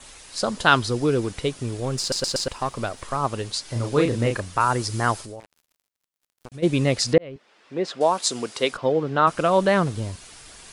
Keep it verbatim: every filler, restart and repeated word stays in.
Sometimes the widow would take me one side to talk about Providence in a way to make a body's mouth water. Maybe next day, Miss Watson would take hold and knock it all down again.